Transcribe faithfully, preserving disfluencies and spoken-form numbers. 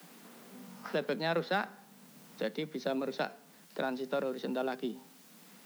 flatbacknya rusak, jadi bisa merusak transistor horizontal lagi.